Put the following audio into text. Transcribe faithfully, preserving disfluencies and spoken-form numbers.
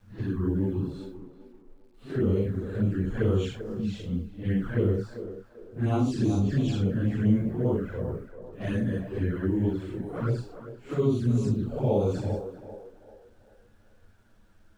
这个是一个 country code 一起 in code announces intention of entering order, and that the rules for us shows Vincent Paul as